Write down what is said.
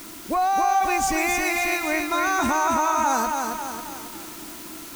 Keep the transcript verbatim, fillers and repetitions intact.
Woe is he with my heart.